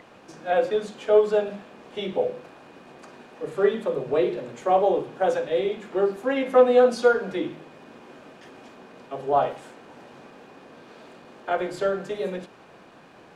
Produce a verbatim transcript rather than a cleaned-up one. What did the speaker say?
as his chosen people. We're freed from the weight and the trouble of the present age. We're freed from the uncertainty of life. Having certainty in the